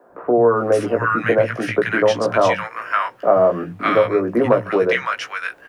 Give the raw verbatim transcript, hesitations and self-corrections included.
four and maybe have a few connections, but you don't know how. Um, you don't really do much with it.